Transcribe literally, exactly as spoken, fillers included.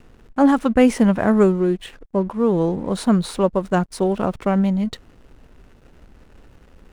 I'll have a basin of arrowroot, or gruel, or some slop of that sort after I'm in it."